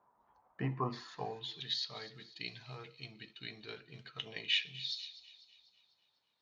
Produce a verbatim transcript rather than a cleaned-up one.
People's souls reside within her in between their incarnations.